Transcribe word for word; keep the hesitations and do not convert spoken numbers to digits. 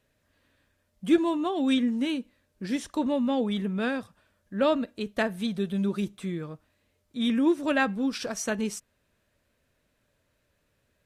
Du moment où il naît jusqu'au moment où il meurt, l'homme est avide de nourriture. Il ouvre la bouche à sa naissance.